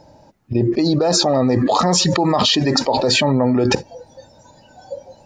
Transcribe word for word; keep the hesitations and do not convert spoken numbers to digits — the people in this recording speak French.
Les Pays-Bas sont l'un des principaux marchés d'exportation de l'Angleterre.